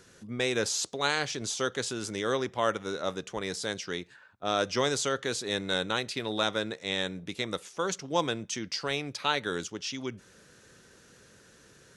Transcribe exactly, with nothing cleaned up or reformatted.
made a splash in circuses in the early part of the of the twentieth century. Uh, joined the circus in uh, nineteen eleven and became the first woman to train tigers, which she would